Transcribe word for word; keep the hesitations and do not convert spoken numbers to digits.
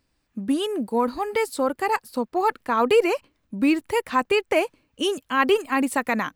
ᱵᱤᱱ ᱜᱚᱲᱦᱚᱱ ᱨᱮ ᱥᱚᱨᱠᱟᱨᱟᱜ ᱥᱚᱯᱚᱦᱚᱫ ᱠᱟᱹᱣᱰᱤ ᱨᱮ ᱵᱤᱨᱛᱷᱟᱹ ᱠᱷᱟᱹᱛᱤᱨᱛᱮ ᱤᱧ ᱟᱹᱰᱤᱧ ᱟᱹᱲᱤᱥ ᱟᱠᱟᱱᱟ ᱾